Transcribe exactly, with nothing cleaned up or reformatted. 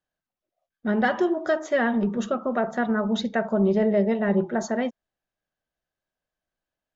Mandatua bukatzean Gipuzkoako Batzar Nagusietako lehen legelari plazara izendatu zuten.